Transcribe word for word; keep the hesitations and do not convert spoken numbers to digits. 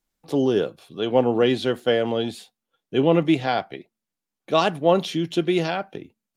to live. They want to raise their families. They want to be happy. God wants you to be happy.